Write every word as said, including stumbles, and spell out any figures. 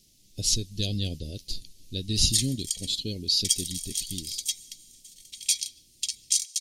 À cette dernière date, la décision de construire le satellite est prise.